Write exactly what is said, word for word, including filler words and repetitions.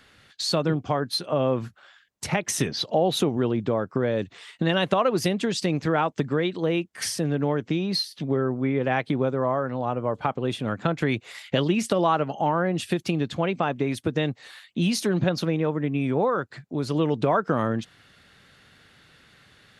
southern parts of Texas, also really dark red. And then I thought it was interesting throughout the Great Lakes in the Northeast, where we at AccuWeather are and a lot of our population in our country, at least a lot of orange, fifteen to twenty-five days. But then eastern Pennsylvania over to New York was a little darker orange.